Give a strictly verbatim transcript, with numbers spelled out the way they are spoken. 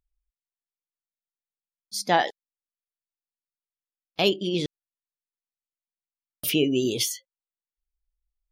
Start eight years, a few years.